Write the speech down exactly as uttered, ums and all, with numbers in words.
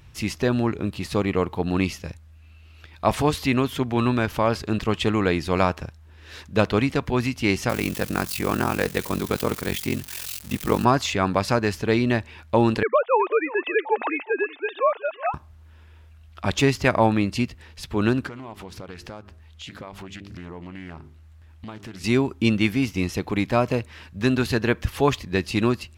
sistemul închisorilor comuniste. A fost ținut sub un nume fals într-o celulă izolată. Datorită poziției sale internaționale de conducător creștin, diplomați și ambasade străine au întrebat autoritățile comuniste despre soarta sa. Acestea au mințit spunând că nu a fost arestat, ci că a fugit din România. Mai târziu, indivizi din securitate, dându-se drept foști deținuți,